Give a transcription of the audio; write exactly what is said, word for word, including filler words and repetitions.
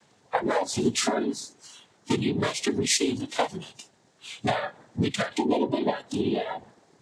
I want for the truth, then you must have received the covenant. Now, we talked a little bit about the uh,